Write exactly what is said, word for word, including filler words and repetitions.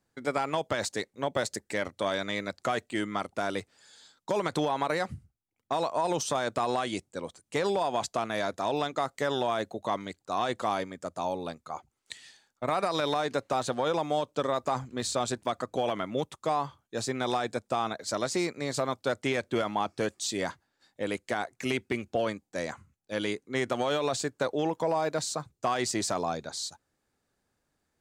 Yritetään nopeasti, nopeasti kertoa ja niin, että kaikki ymmärtää. Eli kolme tuomaria. Al- alussa ajetaan lajittelut. Kelloa vastaan ei ajeta ollenkaan. Kelloa ei kukaan mittaa. Aikaa ei mitata ollenkaan. Radalle laitetaan, se voi olla moottorirata, missä on sitten vaikka kolme mutkaa. Ja sinne laitetaan sellaisia niin sanottuja tietyömaatötsiä, eli clipping pointteja. Eli niitä voi olla sitten ulkolaidassa tai sisälaidassa.